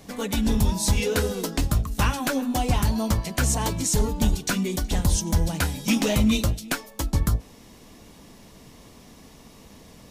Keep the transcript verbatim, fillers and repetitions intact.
Body no monsieur. Fa home my anom and the side is so deep in the piano. You and me.